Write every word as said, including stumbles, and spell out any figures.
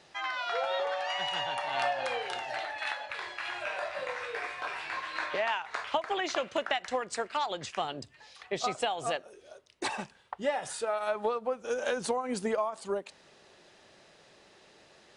Yeah, hopefully she'll put that towards her college fund if she uh, sells uh, it. Uh, yes, uh, well, as long as the Arthric